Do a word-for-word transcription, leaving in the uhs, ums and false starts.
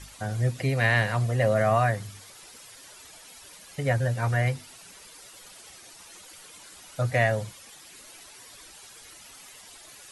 À, Milky mà ông bị lừa rồi. Thế giờ tới lượt ông đi. Ok.